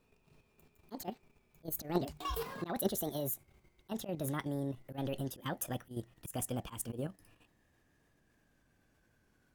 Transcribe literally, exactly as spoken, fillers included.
enter is to render. Now what's interesting is enter does not mean render into out like we discussed in a past video.